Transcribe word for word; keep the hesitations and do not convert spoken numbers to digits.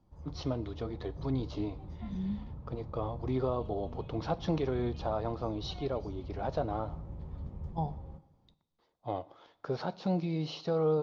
그렇지만 누적이 될 뿐이지. 음. 그러니까 우리가 뭐 보통 사춘기를 자아 형성의 시기라고 얘기를 하잖아. 어. 어, 그 사춘기 시절